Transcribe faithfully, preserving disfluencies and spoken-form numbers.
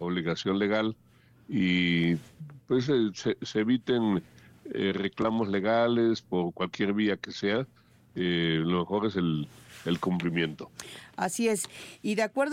obligación legal y pues eh, se, se eviten eh, reclamos legales por cualquier vía que sea. Eh, lo mejor es el, el cumplimiento. Así es, y de acuerdo